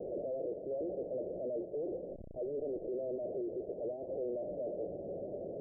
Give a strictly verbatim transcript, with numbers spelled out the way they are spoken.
Ayúdenme, si no hay más edificios abajo y más casos.